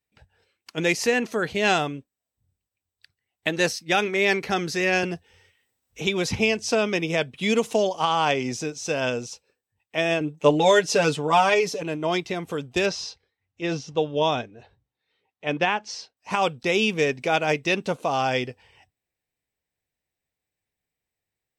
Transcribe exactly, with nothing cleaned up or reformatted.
And they send for him, and this young man comes in. He was handsome, and he had beautiful eyes, it says. And the Lord says, rise and anoint him, for this is the one. And that's how David got identified